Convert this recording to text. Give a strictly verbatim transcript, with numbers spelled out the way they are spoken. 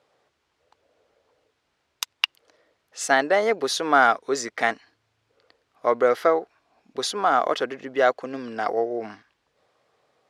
Sandan yɛ bosom a odzi kan. Ɔbrɛfɛw, bosom a ɔtɔ do du biako no mu na wɔwoo mo.